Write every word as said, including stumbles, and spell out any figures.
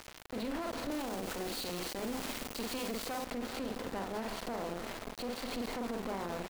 Would you help smile, Prince Jason, to see the self-conceit of that last fellow, just as he tumbled down,